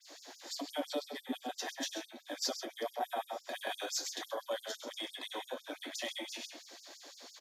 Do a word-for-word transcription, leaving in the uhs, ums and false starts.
sometimes doesn't get enough attention. It's something we all have as guitar players. We need to deal with and maintain.